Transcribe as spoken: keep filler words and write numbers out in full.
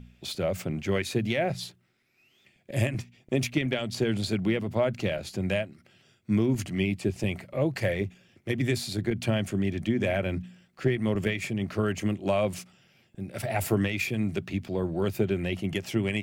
stuff? And Joy said, yes. And then she came downstairs and said, we have a podcast. And that moved me to think, okay, maybe this is a good time for me to do that and create motivation, encouragement, love, and affirmation that people are worth it and they can get through any